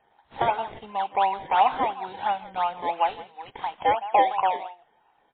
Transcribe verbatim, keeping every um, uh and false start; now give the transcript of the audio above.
法律事務部稍後會向內務委員會提交報告。